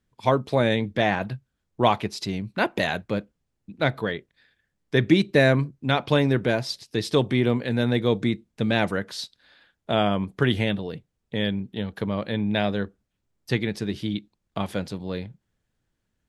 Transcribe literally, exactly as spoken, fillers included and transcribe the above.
hard-playing, bad Rockets team. Not bad, but not great. They beat them, not playing their best. They still beat them, and then they go beat the Mavericks um, pretty handily and, you know, come out. And now they're taking it to the Heat offensively.